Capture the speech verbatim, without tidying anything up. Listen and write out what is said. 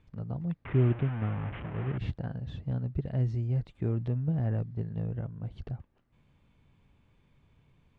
Ama gördüm mən aslında işlənir. Yəni bir əziyyət gördünmü ərəb dilini öyrənməkdə?